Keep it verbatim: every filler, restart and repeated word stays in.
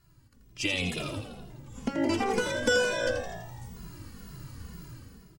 Django.